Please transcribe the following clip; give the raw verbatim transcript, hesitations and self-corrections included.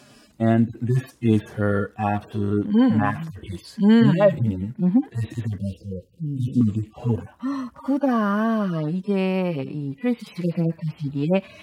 And this is her absolute 음. masterpiece. 음. 내 opinion, this is her best work. 이 movie 호다. 호다. 이게 이 트레이시 씨가 생각하시기에